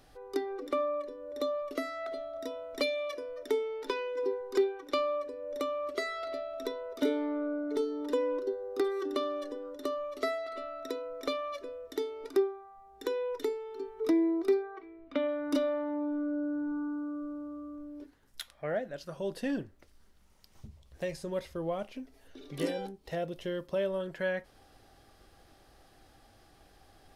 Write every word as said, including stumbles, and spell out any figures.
Alright, that's the whole tune. Thanks so much for watching. Again, tablature, play along track.